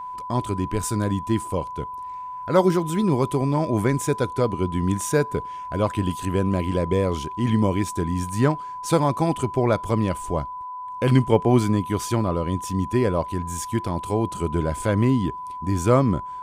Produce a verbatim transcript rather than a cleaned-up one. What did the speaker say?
entre des personnalités fortes. Alors aujourd'hui, nous retournons au vingt-sept octobre deux mille sept, alors que l'écrivaine Marie Laberge et l'humoriste Lise Dion se rencontrent pour la première fois. Elle nous propose une incursion dans leur intimité alors qu'elles discutent entre autres de la famille, des hommes,